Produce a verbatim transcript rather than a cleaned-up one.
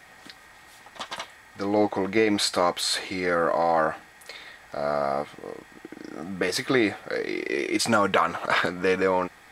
the local GameStops here are uh, basically it's now done. They don't